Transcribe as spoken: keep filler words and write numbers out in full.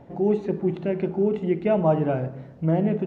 coach से पूछता है कि कोच ये क्या माजरा है, मैंने तो